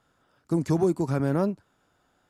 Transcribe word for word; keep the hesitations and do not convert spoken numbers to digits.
그럼 교복 입고 가면은